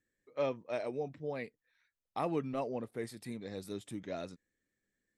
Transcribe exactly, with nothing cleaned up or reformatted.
of at one point, I would not want to face a team that has those two guys.